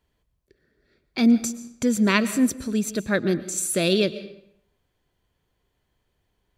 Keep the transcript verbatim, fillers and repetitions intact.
And does Madison's police department say it